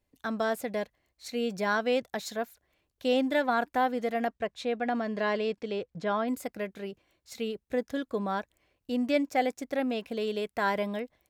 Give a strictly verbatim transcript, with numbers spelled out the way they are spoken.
ambassador Shri Javed Ashraf, കേന്ദ്ര വാർത്താവിതരണ പ്രക്ഷേപണ മന്ത്രാലയത്തിലെ joint secretary Shri Prithul Kumar, Indian ചലച്ചിത്ര മേഖലയിലെ താരങ്ങൾ